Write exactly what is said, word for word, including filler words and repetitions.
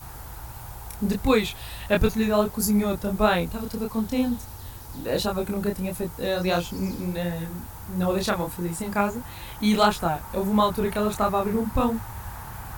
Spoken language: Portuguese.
Depois, a patrulha dela cozinhou também, estava toda contente, achava que nunca tinha feito, aliás, não a deixavam fazer isso em casa, e lá está, houve uma altura que ela estava a abrir um pão,